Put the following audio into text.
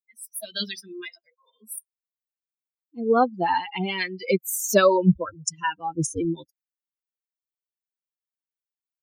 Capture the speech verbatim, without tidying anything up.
So those are some of my other goals. I love that. And it's so important to have, obviously, multiple